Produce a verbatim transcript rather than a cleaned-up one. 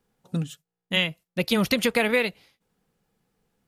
É, daqui a uns tempos eu quero ver...